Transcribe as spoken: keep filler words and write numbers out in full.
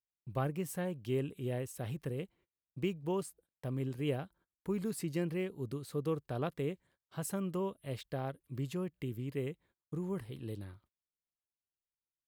ᱵᱟᱨᱜᱮᱥᱟᱭ ᱜᱮᱞ ᱮᱭᱟᱭ ᱥᱟᱹᱦᱤᱛ ᱨᱮ ᱵᱤᱜᱽ ᱵᱚᱥ ᱛᱟᱢᱤᱞ ᱨᱮᱭᱟᱜ ᱯᱩᱭᱞᱩ ᱥᱤᱡᱚᱱ ᱨᱮ ᱩᱫᱩᱜ ᱥᱚᱫᱚᱨ ᱛᱟᱞᱟᱛᱮ ᱦᱟᱥᱟᱱ ᱫᱚ ᱥᱴᱟᱨ ᱵᱤᱡᱚᱭ ᱴᱤᱵᱷᱤ ᱨᱮᱭ ᱨᱩᱣᱟᱹᱲ ᱦᱮᱡ ᱞᱮᱱᱟ ᱾